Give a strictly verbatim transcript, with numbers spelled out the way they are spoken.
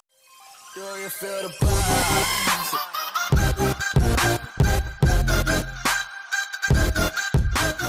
Do you feel the vibe?